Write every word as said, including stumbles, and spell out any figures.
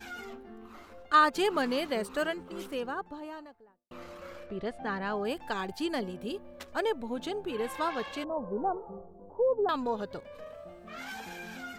આજે મને રેસ્ટોરન્ટની સેવા ભયાનક લાગી. પીરસનારાઓએ કાળજી ન લીધી અને ભોજન પીરસવા વચ્ચેનો વિલંબ ખૂબ લાંબો હતો.